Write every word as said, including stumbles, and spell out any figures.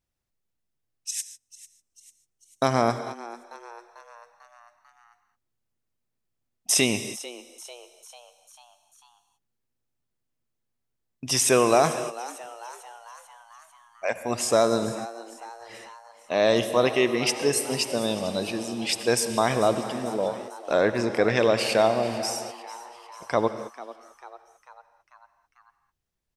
Aham. Sim. De celular? É forçada, né? É, e fora que é bem estressante também, mano. Às vezes eu me estresso mais lá do que no LoL. Às vezes eu quero relaxar, mas acaba.